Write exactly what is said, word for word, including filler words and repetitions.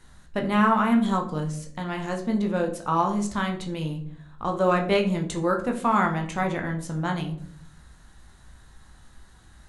But now I am helpless, and my husband devotes all his time to me, although I beg him to work the farm and try to earn some money.